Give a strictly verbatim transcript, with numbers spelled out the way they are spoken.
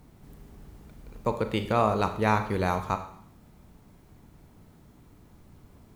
ปกติก็หลับยากอยู่แล้วครับ